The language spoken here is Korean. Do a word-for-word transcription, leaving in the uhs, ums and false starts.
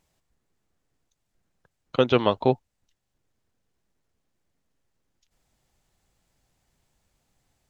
그건 좀 많고.